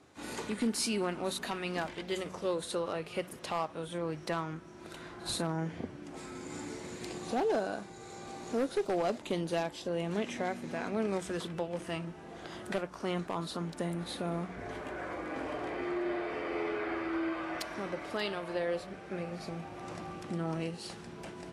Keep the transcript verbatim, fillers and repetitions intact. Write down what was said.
you can see when it was coming up. It didn't close till it like hit the top. It was really dumb. So, is that a? It looks like a Webkinz actually. I might try for that. I'm gonna go for this bowl thing. I got a clamp on something, so. Oh, the plane over there is making some noise.